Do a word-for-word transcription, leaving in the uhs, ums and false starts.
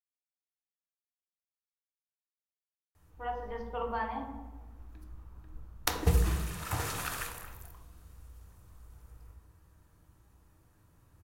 थोड़ा सजेस्ट करो गाने।